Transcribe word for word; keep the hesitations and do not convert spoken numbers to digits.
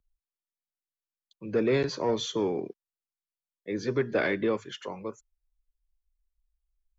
The layers also exhibit the idea of a stronger force.